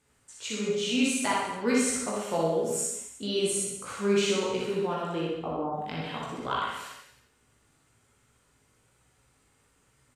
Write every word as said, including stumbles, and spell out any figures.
to reduce that risk of falls is crucial if we want to live a long and healthy life.